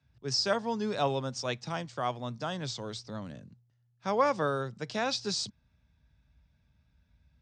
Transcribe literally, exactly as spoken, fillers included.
with several new elements like time travel and dinosaurs thrown in. However, the cast is